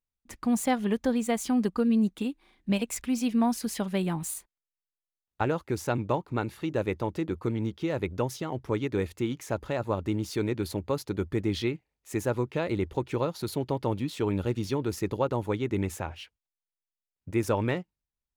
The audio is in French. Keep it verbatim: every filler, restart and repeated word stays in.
conserve l'autorisation de communiquer, mais exclusivement sous surveillance. Alors que Sam Bankman-Fried avait tenté de communiquer avec d'anciens employés de F T X après avoir démissionné de son poste de P D G, ses avocats et les procureurs se sont entendus sur une révision de ses droits d'envoyer des messages. Désormais,